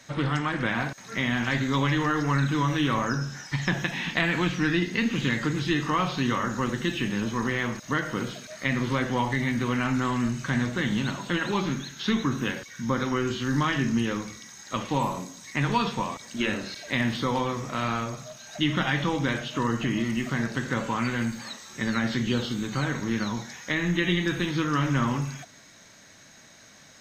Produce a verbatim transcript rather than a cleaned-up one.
behind my back, and I could go anywhere I wanted to on the yard. And it was really interesting. I couldn't see across the yard where the kitchen is, where we have breakfast. And it was like walking into an unknown kind of thing, you know. I mean, it wasn't super thick, but it was reminded me of, of fog. And it was fog. Yes. And so uh, you, I told that story to you, and you kind of picked up on it, and, and then I suggested the title, you know. And getting into things that are unknown.